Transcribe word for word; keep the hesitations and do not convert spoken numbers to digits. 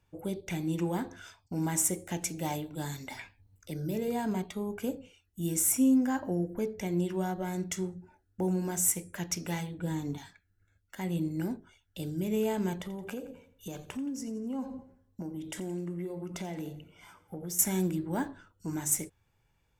okwettanirwa mu masekkati ga Uganda. Emmere y'amatooke yesinga okwettanirwa abantu b'omu masekkati ga Uganda. Kale nno emmere y'amatooke yatunzi nnyo mu bitundu by'obutale obusangibwa mu masekkati.